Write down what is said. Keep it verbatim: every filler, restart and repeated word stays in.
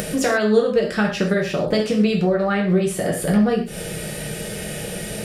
things are a little bit controversial. They can be borderline racist. And I'm like,